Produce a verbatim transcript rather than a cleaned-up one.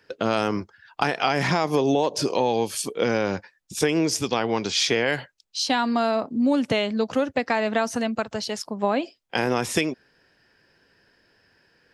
Um, I, I have a lot of uh, things that I want to share. Și am uh, multe lucruri pe care vreau să le împărtășesc cu voi. And I think